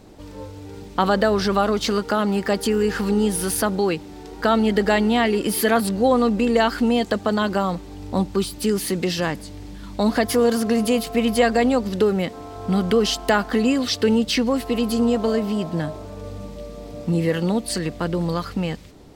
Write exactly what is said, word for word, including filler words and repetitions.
А вода уже ворочала камни и катила их вниз за собой. Камни догоняли и с разгону били Ахмета по ногам. Он пустился бежать. Он хотел разглядеть впереди огонек в доме, но дождь так лил, что ничего впереди не было видно. «Не вернуться ли?» – подумал Ахмет.